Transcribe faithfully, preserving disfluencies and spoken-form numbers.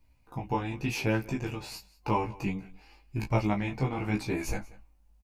Componenti scelti dello Storting, il parlamento norvegese.